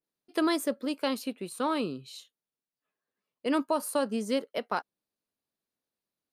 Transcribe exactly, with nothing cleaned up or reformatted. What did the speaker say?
Também se aplica a instituições. Eu não posso só dizer: "Epá".